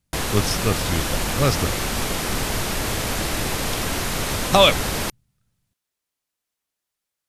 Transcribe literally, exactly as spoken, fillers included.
Let's let's do that. Let's do it. However,